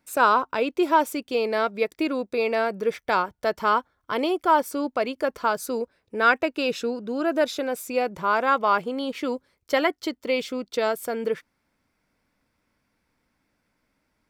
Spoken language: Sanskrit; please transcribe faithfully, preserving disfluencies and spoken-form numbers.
सा ऐतिहासिकेन व्यक्तिरूपेण दृष्टा तथा अनेकासु परिकथासु, नाटकेषु, दूरदर्शनस्य धारावाहिनीषु, चलच्चित्रेषु च सन्दृश्टा।